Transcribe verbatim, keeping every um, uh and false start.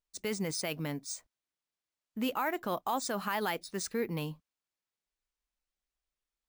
business segments. The article also highlights the scrutiny.